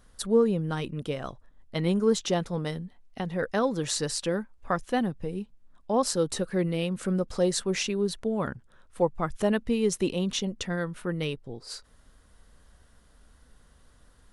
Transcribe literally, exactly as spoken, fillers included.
William Nightingale, an English gentleman, and her elder sister, Parthenope, also took her name from the place where she was born, for Parthenope is the ancient term for Naples.